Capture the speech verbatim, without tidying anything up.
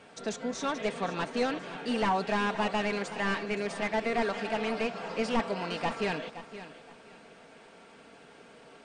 Estos cursos de formación, y la otra pata de nuestra, de nuestra cátedra, lógicamente, es la comunicación.